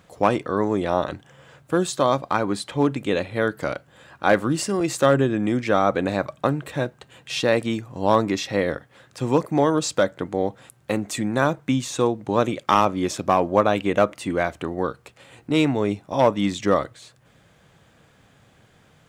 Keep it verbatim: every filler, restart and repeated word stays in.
quite early on. First off, I was told to get a haircut. I've recently started a new job and I have unkempt, shaggy, longish hair. To look more respectable and to not be so bloody obvious about what I get up to after work, namely all these drugs.